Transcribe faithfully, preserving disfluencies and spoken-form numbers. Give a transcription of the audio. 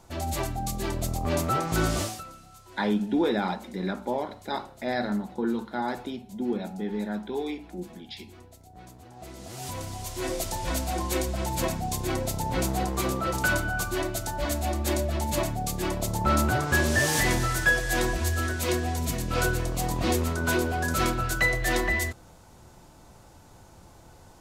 Ai due lati della porta erano collocati due abbeveratoi pubblici.